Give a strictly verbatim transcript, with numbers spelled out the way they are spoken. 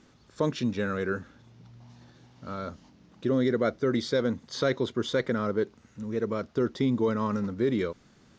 function generator. Uh, you can only get about thirty-seven cycles per second out of it, and we had about thirteen going on in the video.